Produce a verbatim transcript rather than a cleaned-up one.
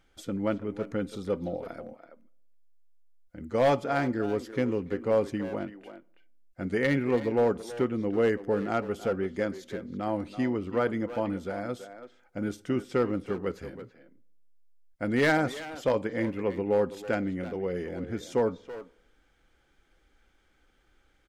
and went with the princes of Moab. And God's anger was kindled because he went. And the angel of the Lord stood in the way for an adversary against him. Now he was riding upon his ass, and his two servants were with him. And the ass saw the angel of the Lord standing in the way, and his sword